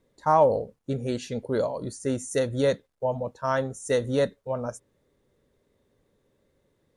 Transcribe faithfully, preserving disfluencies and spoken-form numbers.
towel in Haitian Creole. You say serviette one more time, serviette one last